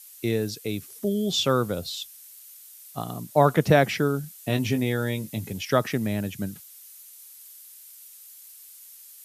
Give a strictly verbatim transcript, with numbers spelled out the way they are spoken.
is a full service um, architecture, engineering, and construction management